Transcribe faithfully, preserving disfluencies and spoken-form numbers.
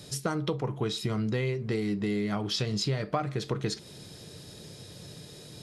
es tanto por cuestión de, de, de ausencia de parques, porque es